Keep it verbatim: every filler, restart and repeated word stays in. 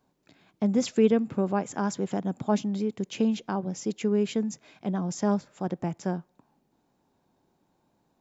And this freedom provides us with an opportunity to change our situations and ourselves for the better.